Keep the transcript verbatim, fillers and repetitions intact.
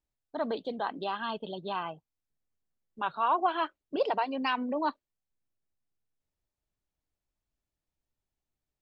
Bắt đầu bị trên đoạn dài thì là dài, mà khó quá ha, biết là bao nhiêu năm đúng không?